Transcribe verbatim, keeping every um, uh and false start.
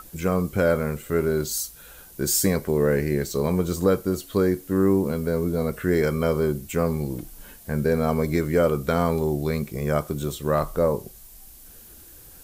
drum pattern for this this sample right here. So I'm gonna just let this play through, and then we're gonna create another drum loop, and then I'm gonna give y'all the download link, and y'all could just rock out.